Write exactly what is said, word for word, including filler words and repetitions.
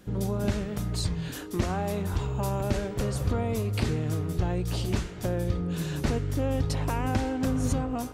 Words, my heart is breaking like you hurt, but the time is on.